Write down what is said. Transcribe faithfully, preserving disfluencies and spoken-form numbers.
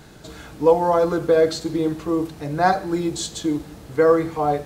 Lower eyelid bags to be improved, and that leads to very high